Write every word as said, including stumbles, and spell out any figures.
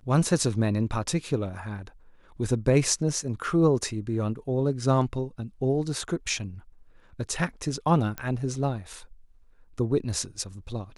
One set of men in particular had, with a baseness and cruelty beyond all example and all description, attacked his honour and his life, the witnesses of the plot.